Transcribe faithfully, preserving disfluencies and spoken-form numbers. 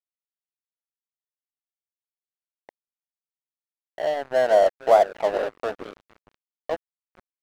And then a black color for the